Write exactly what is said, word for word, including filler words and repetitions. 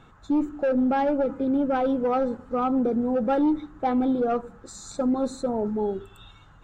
Chief Kombai Watini Wai was from the noble family of Somosomo.